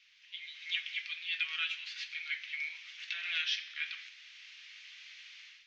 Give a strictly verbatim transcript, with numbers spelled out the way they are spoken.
и не, не, не доворачивался спиной к нему. Вторая ошибка — это